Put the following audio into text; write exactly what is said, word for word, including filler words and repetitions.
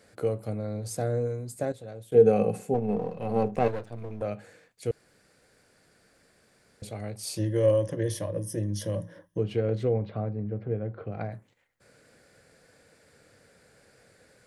个可能三三十来岁的父母，然后带着他们的小孩骑一个特别小的自行车，我觉得这种场景就特别的可爱。